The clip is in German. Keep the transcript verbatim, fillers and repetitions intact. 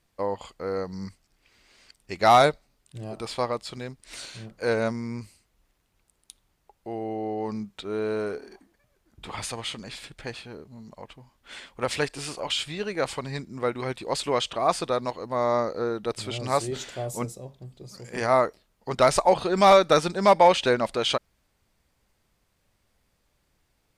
auch ähm, egal, ja. das Fahrrad zu nehmen. Ja. Ähm, und äh, du hast aber schon echt viel Pech mit dem Auto. Oder vielleicht ist es auch schwieriger von hinten, weil du halt die Osloer Straße da noch immer äh, dazwischen ja, hast. Die Seestraße und, ist auch noch das. So ja, und da ist auch immer, da sind immer Baustellen auf der Scheibe.